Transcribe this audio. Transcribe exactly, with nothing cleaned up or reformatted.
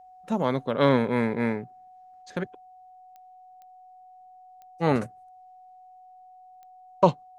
多分あの子から、うんうんうん。喋っ、うん。あ、